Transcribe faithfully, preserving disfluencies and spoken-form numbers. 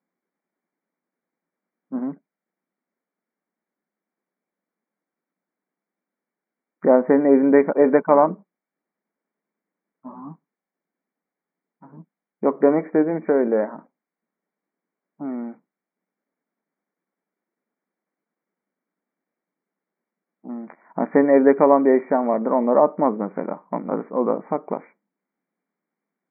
Hı hı. Yani senin evinde evde kalan. Aha, aha. Yok, demek istediğim şöyle. Hmm, hmm. Ha, senin evde kalan bir eşyan vardır. Onları atmaz mesela. Onları o da saklar.